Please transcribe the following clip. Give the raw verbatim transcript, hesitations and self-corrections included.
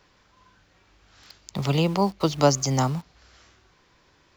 волейбол кузбасс динамо